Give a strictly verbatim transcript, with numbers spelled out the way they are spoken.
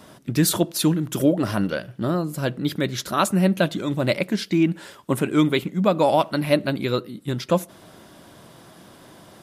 Disruption im Drogenhandel. Ne? Das ist halt nicht mehr die Straßenhändler, die irgendwo an der Ecke stehen und von irgendwelchen übergeordneten Händlern ihre, ihren Stoff